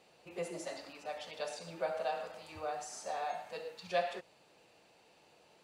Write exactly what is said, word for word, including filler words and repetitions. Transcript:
business entities, actually, Justin, you brought that up with the U S, uh, the trajectory